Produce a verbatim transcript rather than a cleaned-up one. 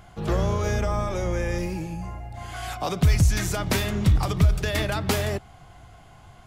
Throw it all away. All the places I've been, all the blood that I've bled.